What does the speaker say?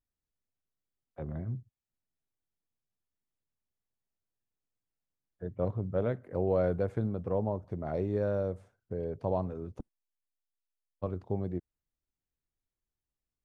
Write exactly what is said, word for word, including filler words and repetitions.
تمام. انت واخد بالك، هو ده فيلم دراما اجتماعية، في طبعا اطار الكوميدي.